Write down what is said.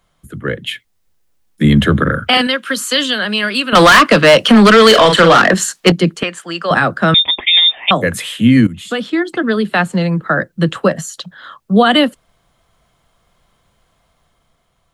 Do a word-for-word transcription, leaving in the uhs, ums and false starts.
the bridge, the interpreter. And their precision, I mean, or even a lack of it, can literally alter lives. It dictates legal outcomes. That's huge. But here's the really fascinating part, the twist. What if